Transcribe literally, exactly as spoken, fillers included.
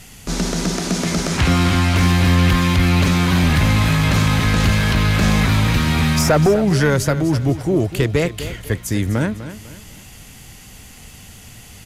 Ça bouge, ça bouge beaucoup au Québec, effectivement.